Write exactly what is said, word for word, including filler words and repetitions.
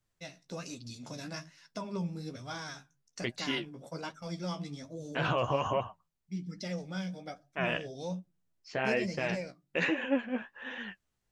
เนี่ยตัวเอกหญิงคนนั้นนะต้องลงมือแบบว่าจัดกาไปฉีด รแบบคนรักเขาอีกรอบหนึ่งเนี่ยโอ้โห โอ้แบบโหบีบหัวใจผมมากผมแบบเออโอ้โหใช่เล่นกันอย่างใช่ นั้นเลยเหรอ